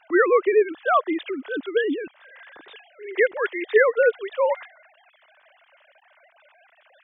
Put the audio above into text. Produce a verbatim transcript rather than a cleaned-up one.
We're located in southeastern Pennsylvania. Get more details as we talk.